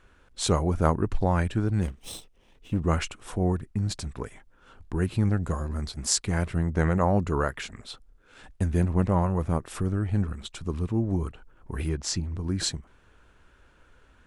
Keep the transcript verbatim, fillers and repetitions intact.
So, without reply to the nymphs, he rushed forward instantly, breaking their garlands and scattering them in all directions, and then went on without further hindrance to the little wood where he had seen Bellissima.